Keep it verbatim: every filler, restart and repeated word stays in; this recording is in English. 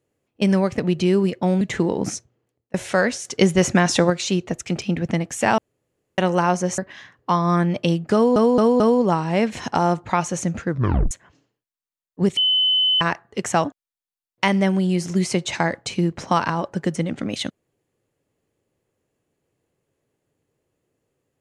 In the work that we do, we own tools. The first is this master worksheet that's contained within Excel that allows us on a go, go, go live of process improvements with that Excel. And then we use Lucidchart to plot out the goods and information.